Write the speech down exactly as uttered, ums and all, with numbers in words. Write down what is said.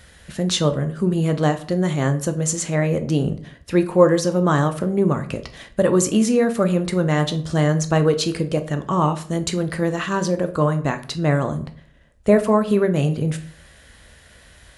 and children whom he had left in the hands of Missus Harriet Dean, three quarters of a mile from Newmarket, but it was easier for him to imagine plans by which he could get them off than to incur the hazard of going back to Maryland. Therefore he remained in